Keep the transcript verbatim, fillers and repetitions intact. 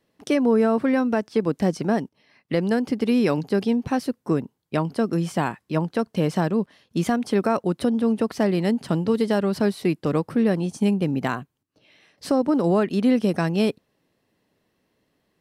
함께 모여 훈련받지 못하지만 렘넌트들이 영적인 파수꾼, 영적 의사, 영적 대사로 이삼칠과 오천 종족 살리는 전도제자로 설 수 있도록 훈련이 진행됩니다. 수업은 오월 일일 개강해